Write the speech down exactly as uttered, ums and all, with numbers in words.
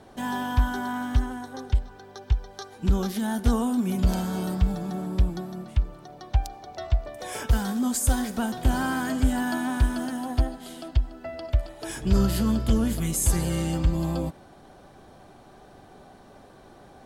Nós já dominamos as nossas batalhas, nós juntos vencemos.